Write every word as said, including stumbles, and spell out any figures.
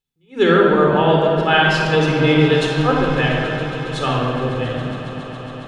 Neither were all the class designated as carpetbaggers, some of them.